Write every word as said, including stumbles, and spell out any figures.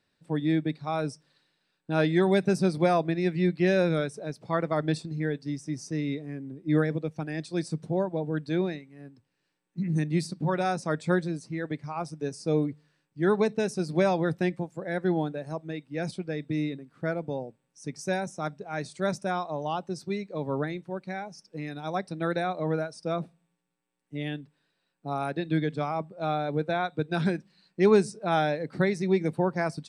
for you because uh, you're with us as well. Many of you give as, as part of our mission here at G C C, and you're able to financially support what we're doing, and and you support us, our churches here, because of this. So you're with us as well. We're thankful for everyone that helped make yesterday be an incredible success. I've, I stressed out a lot this week over rain forecast, and I like to nerd out over that stuff, and uh, I didn't do a good job uh, with that, but no, it was uh, a crazy week. The forecast would